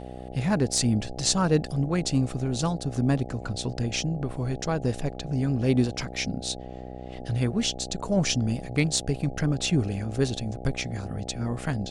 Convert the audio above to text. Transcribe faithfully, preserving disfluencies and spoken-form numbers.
He had, it seemed, decided on waiting for the result of the medical consultation before he tried the effect of the young lady's attractions, and he wished to caution me against speaking prematurely of visiting the picture gallery to our friend.